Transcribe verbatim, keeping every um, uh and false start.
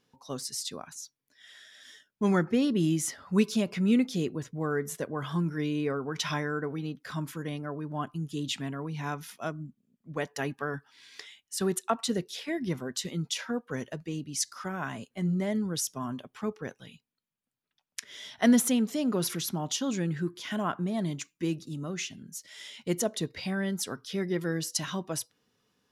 closest to us. When we're babies, we can't communicate with words that we're hungry or we're tired or we need comforting or we want engagement or we have a wet diaper. So it's up to the caregiver to interpret a baby's cry and then respond appropriately. And the same thing goes for small children who cannot manage big emotions. It's up to parents or caregivers to help us